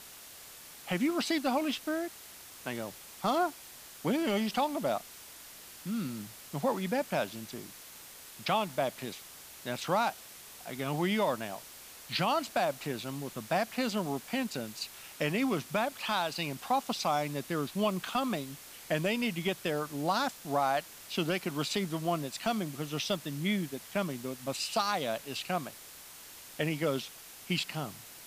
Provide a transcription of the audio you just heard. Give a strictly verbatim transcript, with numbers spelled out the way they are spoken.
have you received the Holy Spirit? They go, huh? We don't know what you're talking about. Hmm, and what were you baptized into? John's baptism. That's right. I know where you are now. John's baptism was a baptism of repentance, and he was baptizing and prophesying that there was one coming, and they need to get their life right so they could receive the one that's coming, because there's something new that's coming. The Messiah is coming. And he goes, he's come.